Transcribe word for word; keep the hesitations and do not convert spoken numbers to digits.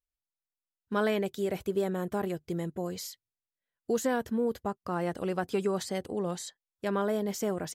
Malene kiirehti viemään tarjottimen pois. Useat muut pakkaajat olivat jo juosseet ulos, ja Malene seurasi